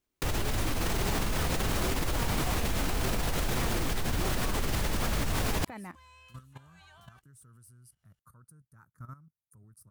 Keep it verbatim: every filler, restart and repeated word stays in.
Learn more about their services at carta dot com forward slash